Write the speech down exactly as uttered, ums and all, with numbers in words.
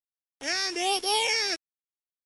And it is.